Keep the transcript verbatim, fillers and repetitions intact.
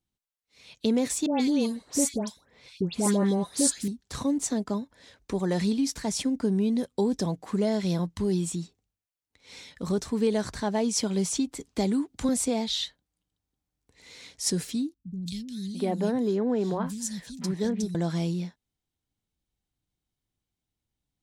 Et merci à Léon, et sa maman Sophie, trente-cinq ans, pour leur illustration commune haute en couleurs et en poésie. Retrouvez leur travail sur le site talou point c h. Sophie, Gabin, Léon et moi vous invitons l'oreille.